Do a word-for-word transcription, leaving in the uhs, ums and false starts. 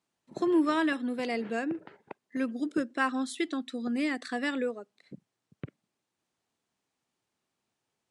Pour promouvoir leur nouvel album, le groupe part ensuite en tournée à travers l'Europe.